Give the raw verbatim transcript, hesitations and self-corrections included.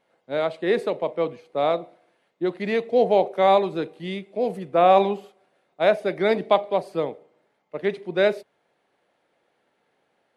É, acho que esse é o papel do Estado. E eu queria convocá-los aqui, convidá-los a essa grande pactuação, para que a gente pudesse